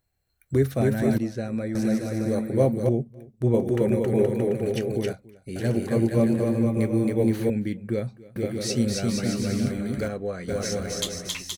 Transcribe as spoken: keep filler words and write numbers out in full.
bwefaanaanyiriza amayumba kuba bwo buba butonotono okukikola era bukabukamu ne bwefumbiddwa okusinga amanyi ga bwayisa.